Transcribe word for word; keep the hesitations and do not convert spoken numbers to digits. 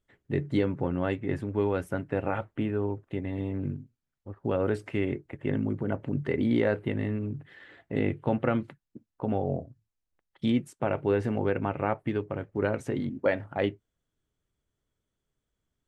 de tiempo, ¿no? Hay que, es un juego bastante rápido, tienen los jugadores que, que tienen muy buena puntería, tienen, eh, compran como kits para poderse mover más rápido, para curarse y bueno, hay